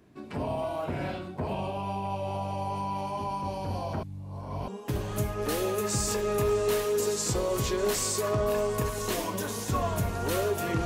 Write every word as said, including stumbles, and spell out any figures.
This is a soldier song.